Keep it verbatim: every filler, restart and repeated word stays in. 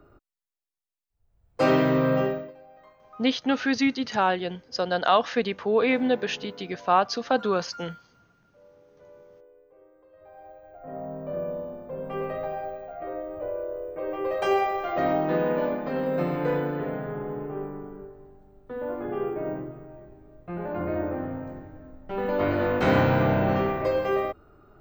Nicht nur für Süditalien, sondern auch für die Poebene besteht die Gefahr zu verdursten.